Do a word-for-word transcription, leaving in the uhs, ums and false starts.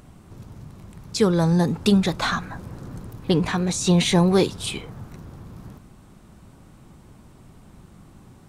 就冷冷盯着他们，令他们心生畏惧。